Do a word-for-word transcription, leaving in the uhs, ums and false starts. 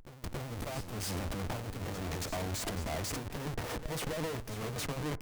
The fact is that the Republican Party has always stood by Steve King. This rhetoric, this rhetoric